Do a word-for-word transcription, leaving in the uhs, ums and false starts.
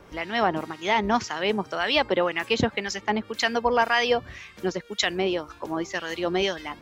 la nueva normalidad, no sabemos todavía, pero bueno, aquellos que nos están escuchando por la radio, nos escuchan medios, como dice Rodrigo, medios